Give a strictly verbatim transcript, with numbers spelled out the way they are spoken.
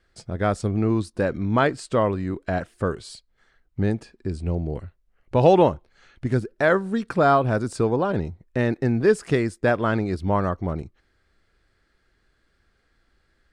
I got some news that might startle you at first. Mint is no more. But hold on, because every cloud has its silver lining. And in this case, that lining is Monarch Money.